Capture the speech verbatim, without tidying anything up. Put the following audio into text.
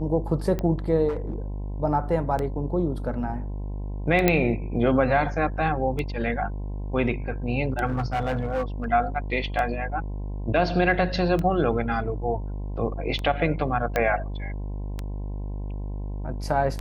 उनको खुद से कूट के बनाते हैं बारीक, उनको यूज करना है। नहीं नहीं, जो बाजार से आता है वो भी चलेगा, कोई दिक्कत नहीं है। गरम मसाला जो है उसमें डालना, टेस्ट आ जाएगा। दस मिनट अच्छे से भून लोगे ना आलू को, तो स्टफिंग तुम्हारा तैयार हो जाएगा। अच्छा,